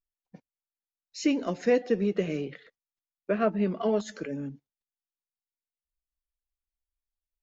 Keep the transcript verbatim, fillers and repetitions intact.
Syn offerte wie te heech, wy hawwe him ôfskreaun.